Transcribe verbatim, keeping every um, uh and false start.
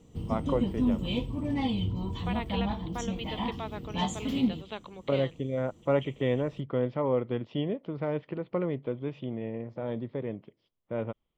Va con se llama. Para que las palomitas, ¿qué pasa con las palomitas? O sea, ¿cómo Para quedan? que, la- para que queden así con el sabor del cine, tú sabes que las palomitas de cine saben diferentes. O sea,